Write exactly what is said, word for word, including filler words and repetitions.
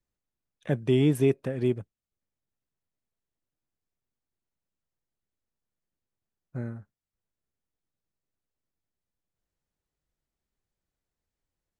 قد ايه زيت تقريبا؟ آه.